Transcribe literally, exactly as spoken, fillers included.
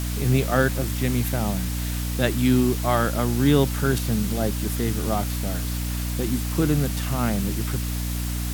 in the art of Jimmy Fallon, that you are a real person like your favorite rock stars, that you've put in the time, that you're pre-